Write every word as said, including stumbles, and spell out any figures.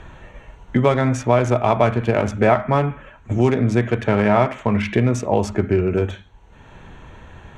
Übergangsweise arbeitete er als Bergmann und wurde im Sekretariat von Stinnes ausgebildet.